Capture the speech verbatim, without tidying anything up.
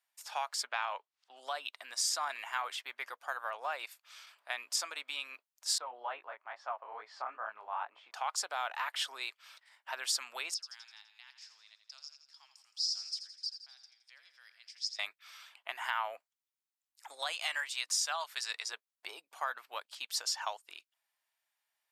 talks about light and the sun and how it should be a bigger part of our life. And somebody being so light like myself, I've always sunburned a lot, and she talks about actually how there's some ways around that naturally, and it doesn't come from sunscreen. So I found it to be very, very interesting, and how light energy itself is a, is a big part of what keeps us healthy.